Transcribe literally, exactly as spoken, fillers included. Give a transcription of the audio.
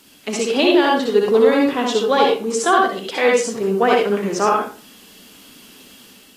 As he came out into the glimmering patch of light, we saw that he carried something white under his arm.